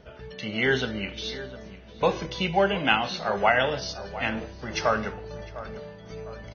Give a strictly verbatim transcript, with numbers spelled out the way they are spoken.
to years of use. Both the keyboard and mouse are wireless and rechargeable.